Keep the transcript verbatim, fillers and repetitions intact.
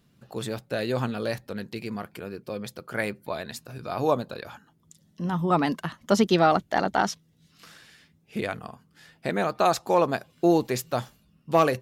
Kuusjohtaja Johanna Lehtonen digimarkkinointitoimisto Grapevinesta. Hyvää huomenta, Johanna. No huomenta. Tosi kiva olla täällä taas. Hienoa. Hei, meillä on taas kolme uutista valittu